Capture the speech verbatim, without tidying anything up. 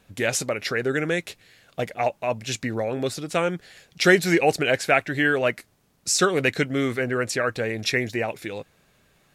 guess about a trade they're going to make. Like, I'll, I'll just be wrong most of the time. Trades are the ultimate X factor here. Like, certainly they could move Ender Inciarte and change the outfield.